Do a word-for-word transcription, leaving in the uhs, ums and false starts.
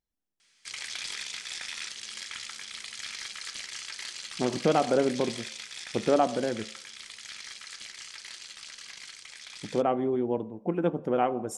انا كنت بلعب بلابل برضه. كنت بلعب بلابل. كنت بلعب يويو برضه، كل ده كنت بلعبه بس.